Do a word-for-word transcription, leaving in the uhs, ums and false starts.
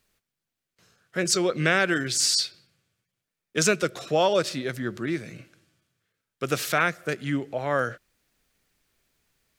Right? So what matters isn't the quality of your breathing, but the fact that you are